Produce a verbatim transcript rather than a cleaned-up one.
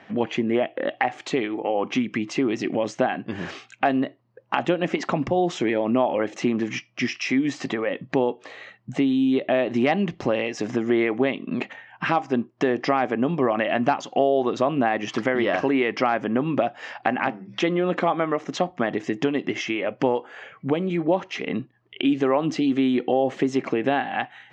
watching the F two or G P two as it was then. Mm-hmm. And I don't know if it's compulsory or not, or if teams have just choose to do it, but the uh, the end plates of the rear wing have the, the driver number on it, and that's all that's on there, just a very yeah. clear driver number. And I genuinely can't remember off the top of my head if they've done it this year, but when you're watching, either on T V or physically there,